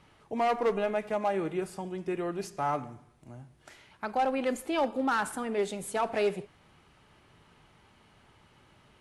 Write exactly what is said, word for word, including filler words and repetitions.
O maior problema é que a maioria são do interior do estado, né? Agora, Williams, tem alguma ação emergencial para evitar